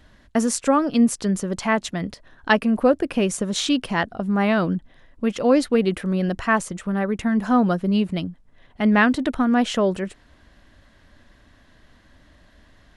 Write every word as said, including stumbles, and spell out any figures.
As a strong instance of attachment, I can quote the case of a she-cat of my own, which always waited for me in the passage when I returned home of an evening, and mounted upon my shoulder